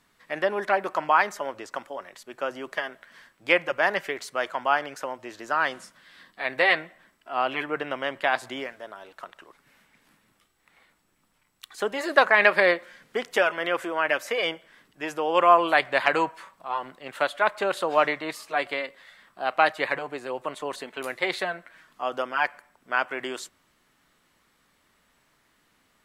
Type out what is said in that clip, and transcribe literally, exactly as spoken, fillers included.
And then we'll try to combine some of these components, because you can get the benefits by combining some of these designs, and then a little bit in the Memcached, and then I'll conclude. So this is the kind of a picture many of you might have seen. This is the overall like the Hadoop um, infrastructure. So what it is like a Apache Hadoop is an open source implementation of the Mac MapReduce